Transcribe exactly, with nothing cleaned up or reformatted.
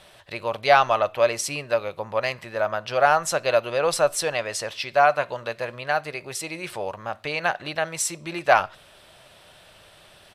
Ricordiamo all'attuale sindaco e ai componenti della maggioranza che la doverosa azione va esercitata con determinati requisiti di forma, pena l'inammissibilità.